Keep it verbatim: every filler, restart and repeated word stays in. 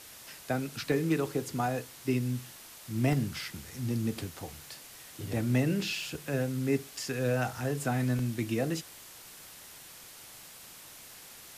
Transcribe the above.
Dann stellen wir doch jetzt mal den Menschen in den Mittelpunkt. Ja. Der Mensch äh, mit äh, all seinen Begehrlichkeiten.